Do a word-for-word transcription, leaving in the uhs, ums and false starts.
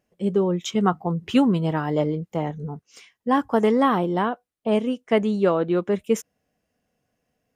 è dolce ma con più minerali all'interno. L'acqua dell'Ayla è ricca di iodio perché